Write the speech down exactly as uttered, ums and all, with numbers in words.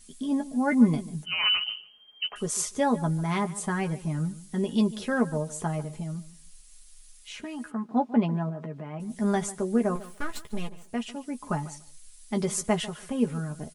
The inordinate was still the mad side of him, and the incurable side of him shrank from opening the leather bag unless the widow first made a special request and a special favor of it.